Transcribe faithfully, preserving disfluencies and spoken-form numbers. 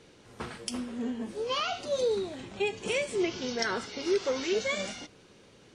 Mickey! It is Mickey Mouse. Can you believe it?